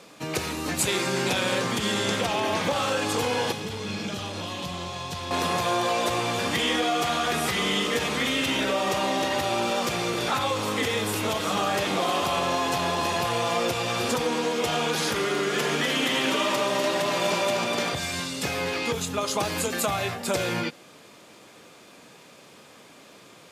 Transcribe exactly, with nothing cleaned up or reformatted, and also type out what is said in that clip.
Singe wieder Wald und wunderbar. Wir siegen wieder. Auf geht's noch einmal. Tore, schöne Lieder. Durch blau-schwarze Zeiten.